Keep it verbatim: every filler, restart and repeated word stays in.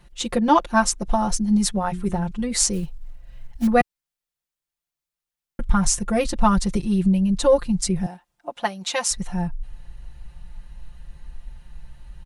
She could not ask the parson and his wife without Lucy, and when she would pass the greater part of the evening in talking to her or playing chess with her.